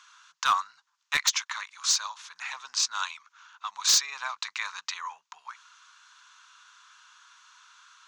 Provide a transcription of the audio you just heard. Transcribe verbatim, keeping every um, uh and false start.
Done, extricate yourself in heaven's name, and we'll see it out together, dear old boy.